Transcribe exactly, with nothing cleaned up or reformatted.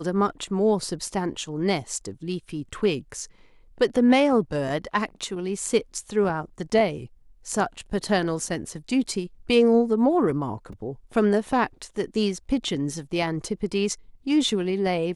a much more substantial nest of leafy twigs, but the male bird actually sits throughout the day, such paternal sense of duty being all the more remarkable from the fact that these pigeons of the Antipodes usually lay